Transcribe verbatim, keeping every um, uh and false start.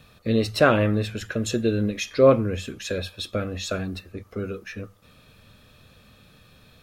In his time, this was considered an extraordinary success for Spanish scientific production.